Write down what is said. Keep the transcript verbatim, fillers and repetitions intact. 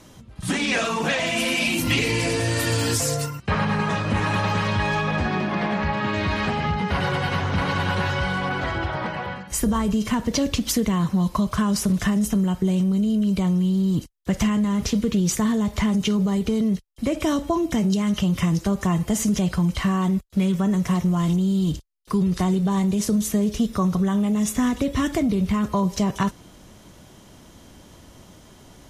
V O A News.สบายดีค่ะพระเจ้าทิพสุดาหัวข้อข่าวสำคัญสำหรับแรงมื้อนี้มีดังนี้ประธานาธิบดีสหรัฐท่านโจไบเดนได้กล่าวป้องกันอย่างแข่งขันต่อการตัดสินใจของทานในวันอังคารวานนี้กลุ่มตาลิบานได้สมเสยที่กองกำลังนานาชาติได้พากันเดินทางออกจากอัฟ